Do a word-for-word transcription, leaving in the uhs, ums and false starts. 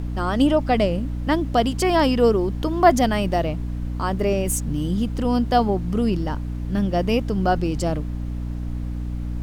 ನಾನಿರೋ ಕಡೆ ನಂಗ್ ಪರಿಚಯ ಇರೋರು ತುಂಬಾ ಜನ ಇದಾರೆ, ಆದ್ರೆ ಸ್ನೇಹಿತ್ರು ಅಂತ ಒಬ್ರೂ ಇಲ್ಲ. ನಂಗದೇ ತುಂಬಾ ಬೇಜಾರು.